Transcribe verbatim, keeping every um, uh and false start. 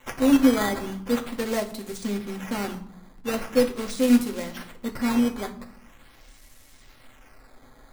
All Hiyadi, just to the left of the snooping sun, rested or seemed to rest, a calm of black